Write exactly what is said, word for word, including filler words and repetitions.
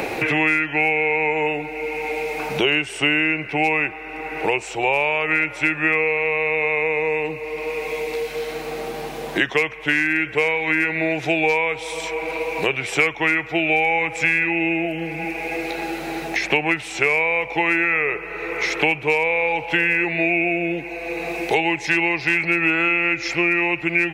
Твоего, да и Сын Твой прославит Тебя. И как Ты дал Ему власть над всякою плотью, чтобы всякое, что дал Ты Ему, получило жизнь вечную от Него.